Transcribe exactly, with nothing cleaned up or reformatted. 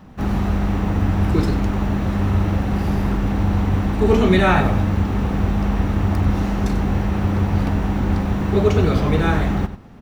กูจะกูก็ทนไม่ได้หรอกว่ากูทนอยู่กับเขาไม่ได้